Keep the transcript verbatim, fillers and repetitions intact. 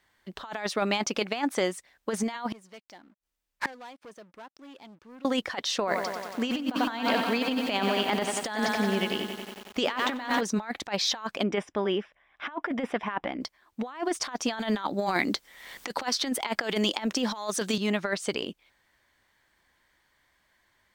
Pottar's romantic advances was now his victim. Her life was abruptly and brutally cut short, leaving behind a grieving family and a stunned community. The aftermath was marked by shock and disbelief. How could this have happened? Why was Tatiana not warned? The questions echoed in the empty halls of the university.